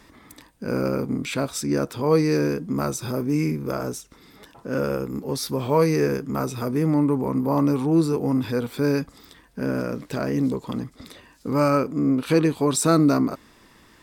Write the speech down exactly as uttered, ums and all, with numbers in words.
شخصیت‌های مذهبی و از اسوه‌های مذهبیمون رو به عنوان روز اون حرفه تعیین بکنیم و خیلی خرسندم